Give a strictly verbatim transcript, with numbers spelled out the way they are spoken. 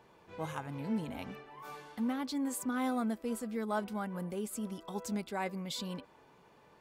will have a new meaning. Imagine the smile on the face of your loved one when they see the ultimate driving machine